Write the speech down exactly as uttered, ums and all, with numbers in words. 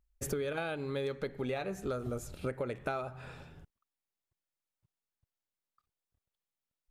estuvieran medio peculiares, las, las recolectaba.